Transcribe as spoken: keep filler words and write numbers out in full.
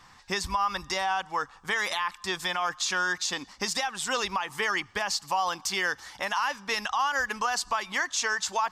His mom and dad were very active in our church, and his dad was really my very best volunteer. And I've been honored and blessed by your church watching